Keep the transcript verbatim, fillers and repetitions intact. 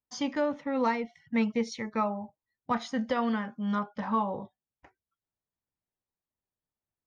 As you go through life, make this your goal. Watch the donut, not the hole.